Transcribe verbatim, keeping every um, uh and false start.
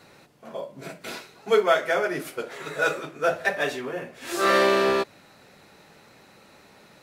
Oh, we won't go any further than that. As you were.